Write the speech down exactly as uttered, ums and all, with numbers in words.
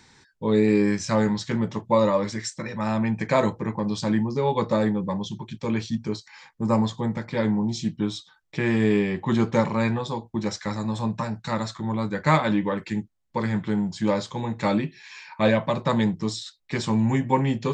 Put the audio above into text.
O, eh, sabemos que el metro cuadrado es extremadamente caro, pero cuando salimos de Bogotá y nos vamos un poquito lejitos, nos damos cuenta que hay municipios que, cuyos terrenos o cuyas casas no son tan caras como las de acá, al igual que, en- por ejemplo, en ciudades como en Cali, hay apartamentos que son muy bonitos